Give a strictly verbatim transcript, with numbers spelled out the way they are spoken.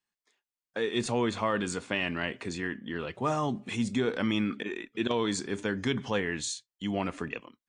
It's always hard as a fan, right? Because you're you're like, well, he's good. I mean, it, it always if they're good players, you want to forgive them.